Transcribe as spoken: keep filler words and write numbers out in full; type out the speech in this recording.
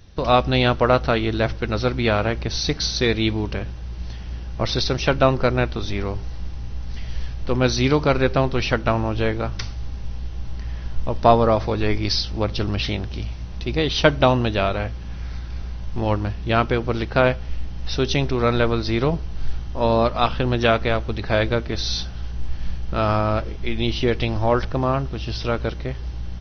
तो आपने यहाँ पढ़ा था, ये लेफ्ट पे नज़र भी आ रहा है कि सिक्स से रीबूट है और सिस्टम शट डाउन करना है तो ज़ीरो। तो मैं ज़ीरो कर देता हूँ तो शट डाउन हो जाएगा और पावर ऑफ हो जाएगी इस वर्चुअल मशीन की। ठीक है, शट डाउन में जा रहा है मोड में। यहाँ पे ऊपर लिखा है switching to run level zero और आखिर में जाके आपको दिखाएगा कि इनिशिएटिंग हॉल्ट कमांड, कुछ इस तरह करके।